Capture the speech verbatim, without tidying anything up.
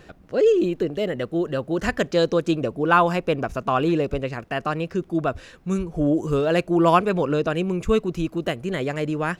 เฮ้ยตื่นเต้นอ่ะเดี๋ยวกูเดี๋ยวกูถ้าเกิดเจอตัวจริงเดี๋ยวกูเล่าให้เป็นแบบสตอรี่เลยเป็นฉากแต่ตอนนี้คือกูแบบมึงหูเหออะไรกูร้อนไปหมดเลยตอนนี้มึงช่วยกูทีกูแต่งที่ไหนยังไงดีวะ